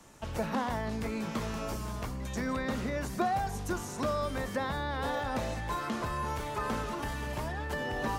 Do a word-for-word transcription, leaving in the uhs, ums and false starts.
behind me, doing his best to slow me down.